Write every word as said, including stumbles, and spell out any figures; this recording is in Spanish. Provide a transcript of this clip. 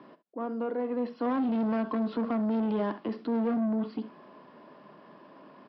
Cuando regresó a Lima con su familia, estudió música.